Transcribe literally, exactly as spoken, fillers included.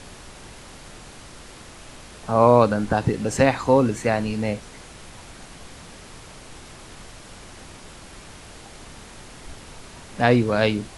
اه، ده انت هتبقى سايح خالص يعني هناك. ايوه، ايوه.